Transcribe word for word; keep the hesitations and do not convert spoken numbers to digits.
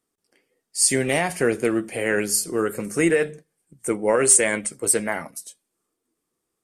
Soon after the repairs were completed, the war's end was announced.